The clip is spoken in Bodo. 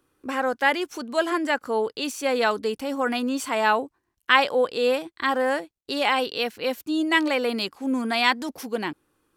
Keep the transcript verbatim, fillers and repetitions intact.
भारतारि फुटबल हान्जाखौ एशियायाव दैथायहरनायनि सायाव आइ अ ए आरो ए आइ एफ एफनि नांलायलायनायखौ नुनाया दुखु गोनां।